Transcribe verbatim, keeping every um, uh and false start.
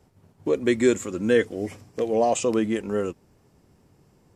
Wouldn't be good for the nickels, but we'll also be getting rid of